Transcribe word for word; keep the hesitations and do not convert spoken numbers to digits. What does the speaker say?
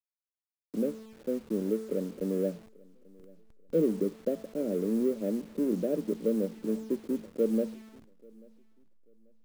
Mest sannsynlig frem. Ølgeekspert Erling Johan Storberg ved Norsk institutt for mest